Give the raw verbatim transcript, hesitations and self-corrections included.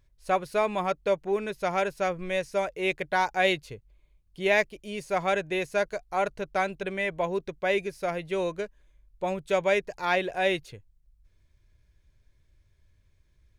सबसँ महत्वपूर्ण शहरसभमे सँ एकटा अछि, किएक ई शहर देशक अर्थतन्त्रमे बहुत पैघ सहयोग पहुँचबैत आयल अछि।